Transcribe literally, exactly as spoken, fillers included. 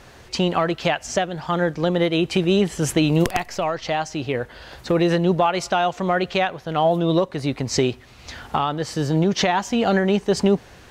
Team Arctic Cat seven hundred limited A T V. This is the new X R chassis here. So it is a new body style from Arctic Cat with an all new look, as you can see. Um, this is a new chassis underneath this new